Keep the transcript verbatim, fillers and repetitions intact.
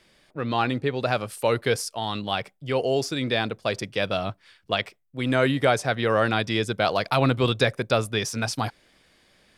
reminding people to have a focus on like, you're all sitting down to play together. Like we know you guys have your own ideas about like, I want to build a deck that does this and that's my